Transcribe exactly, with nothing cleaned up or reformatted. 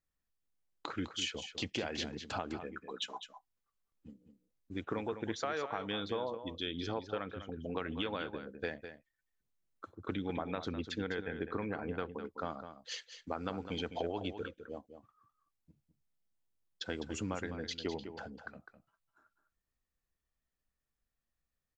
그렇죠. 깊게 알지 못하게 되는 거죠. 근데 그런 것들이 쌓여가면서 이제 이 사업자랑 계속 뭔가를 이어가야 되는데, 그리고 만나서 미팅을 해야 되는데 그런 게 아니다 보니까 만나면 굉장히 버벅이더라고요. 자기가 무슨 말을 했는지 기억을 못하니까.